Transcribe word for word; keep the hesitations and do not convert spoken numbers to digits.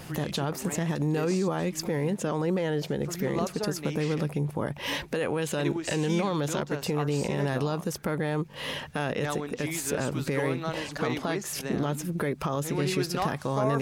that job since I had no U I experience, only management experience, which is what they were looking for. But it was an, it was an enormous opportunity, and I love this program. Uh, it's now, it's uh, very complex, lots of great policy issues to tackle on any